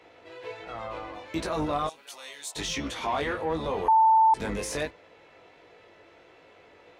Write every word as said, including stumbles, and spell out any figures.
Uh, it allows players to shoot higher or lower than the set